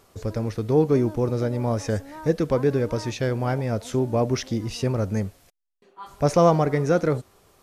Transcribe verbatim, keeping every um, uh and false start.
потому что долго и упорно занимался. Эту победу я посвящаю маме, отцу, бабушке и всем родным. По словам организаторов,